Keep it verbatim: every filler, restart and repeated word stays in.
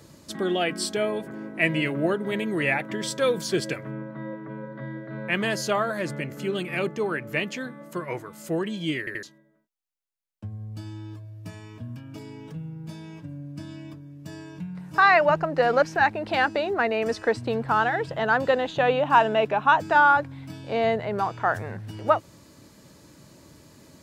Light stove, and the award-winning reactor stove system. M S R has been fueling outdoor adventure for over forty years. Hi, welcome to Lip Smacking Camping. My name is Christine Connors, and I'm going to show you how to make a hot dog in a milk carton. Well,